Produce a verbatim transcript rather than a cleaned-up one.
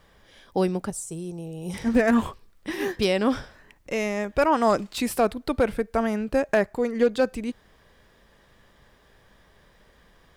O i mocassini. È vero. Pieno. Eh, però no, ci sta tutto perfettamente. Ecco, gli oggetti di...